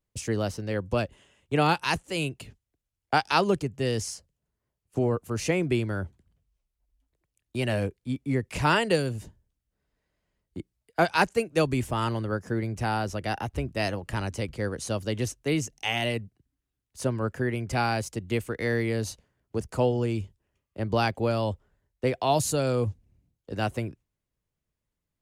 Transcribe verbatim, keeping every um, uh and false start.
history lesson there. But, you know, I, I think I, I look at this for, for Shane Beamer. You know, you're kind of – I think they'll be fine on the recruiting ties. Like, I, I think that'll kind of take care of itself. They just they just added some recruiting ties to different areas with Coley and Blackwell. They also – and I think